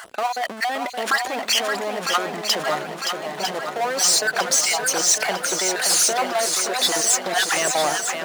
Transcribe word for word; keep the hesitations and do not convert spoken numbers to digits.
Oh, let men ever think children a burden to them, when the poorest circumstances can produce so much riches in Pamela.